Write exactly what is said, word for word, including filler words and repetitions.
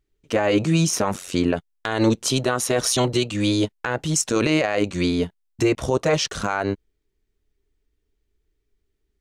K aiguille sans fil, un outil d'insertion d'aiguille, un pistolet à aiguille, des protège-crânes.